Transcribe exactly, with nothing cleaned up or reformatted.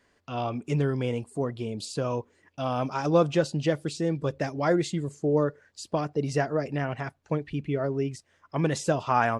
um, in the remaining four games. So um, I love Justin Jefferson, but that wide receiver four spot that he's at right now in half point P P R leagues, I'm going to sell high on